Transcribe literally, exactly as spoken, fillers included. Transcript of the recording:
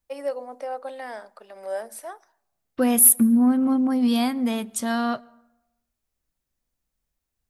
Eido, ¿cómo te va con la, con la mudanza? Pues muy, muy, muy bien. De hecho,